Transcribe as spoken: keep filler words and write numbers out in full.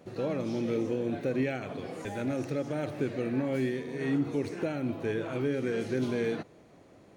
Ora il mondo del volontariato e da un'altra parte per noi è importante avere delle